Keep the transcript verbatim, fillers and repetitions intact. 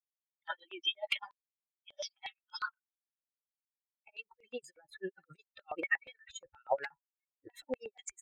他的日记在看，也是太可怕。E in quel libro sulla vittoria che nasce Paola, la famiglia si